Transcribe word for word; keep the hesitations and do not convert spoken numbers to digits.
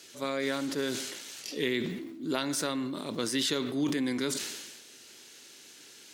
Variante äh, langsam, aber sicher gut in den Griff.